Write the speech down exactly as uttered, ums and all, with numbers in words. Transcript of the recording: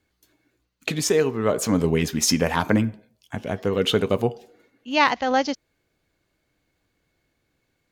Could you say a little bit about some of the ways we see that happening at, at the legislative level? Yeah, at the legislative